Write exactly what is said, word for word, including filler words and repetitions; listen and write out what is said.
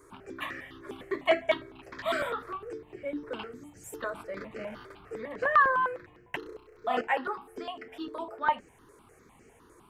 It's disgusting. Okay. Bye! Like, I don't think people quite